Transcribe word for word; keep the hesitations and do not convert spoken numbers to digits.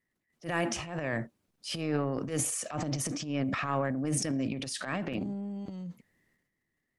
did I tether to this authenticity and power and wisdom that you're describing? Mm.